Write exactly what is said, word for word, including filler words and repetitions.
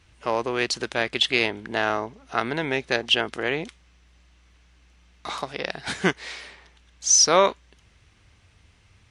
all the way to the package game. Now, I'm going to make that jump. Ready? Oh, yeah. So,